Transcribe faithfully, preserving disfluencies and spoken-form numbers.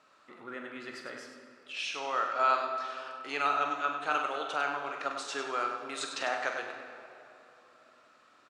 within the music space? Sure. Um, you know, I'm, I'm kind of an old timer when it comes to uh, music tech. I've been